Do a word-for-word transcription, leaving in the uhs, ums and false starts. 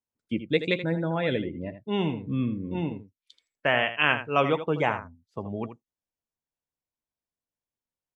กิจเล็กๆน้อยๆอะไรอย่างเงี้ยอืมอืมอืมแต่อ่ะเรายกตัวอย่างสมมุติ